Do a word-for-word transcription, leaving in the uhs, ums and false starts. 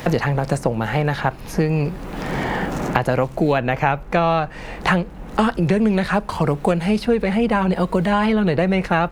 เดี๋ยวทางเราจะส่งมาให้นะครับซึ่งอาจจะรบกวนนะครับก็ทางอ๋ออีกเรื่องหนึ่งนะครับขอรบกวนให้ช่วยไปให้ดาวใน Agoda ให้เราหน่อยได้ไหมครับ